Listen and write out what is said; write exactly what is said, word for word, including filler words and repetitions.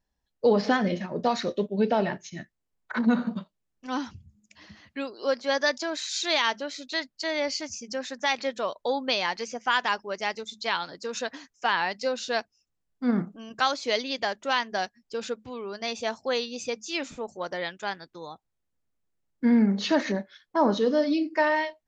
我算了一下，我到手都不会到两千。啊，如我觉得就是呀，就是这这件事情，就是在这种欧美啊这些发达国家就是这样的，就是反而就是嗯，嗯高学历的赚的，就是不如那些会一些技术活的人赚的多。嗯，确实，但我觉得应该。